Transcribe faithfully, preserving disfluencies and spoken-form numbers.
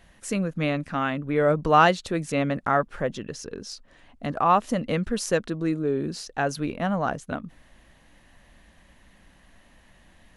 With mankind, we are obliged to examine our prejudices, and often imperceptibly lose as we analyze them.